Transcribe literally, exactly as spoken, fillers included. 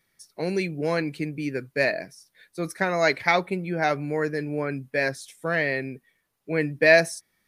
only one can be the best. So it's kind of like, how can you have more than one best friend when best